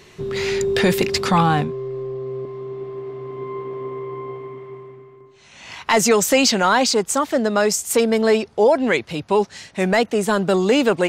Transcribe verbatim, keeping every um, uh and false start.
Perfect crime. As you'll see tonight, it's often the most seemingly ordinary people who make these unbelievably